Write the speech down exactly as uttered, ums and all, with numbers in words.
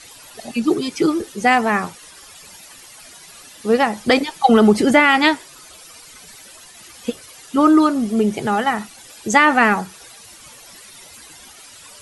Ví dụ như chữ ra vào. Với cả đây nhá, cùng là một chữ ra nhá. Thì luôn luôn mình sẽ nói là ra vào.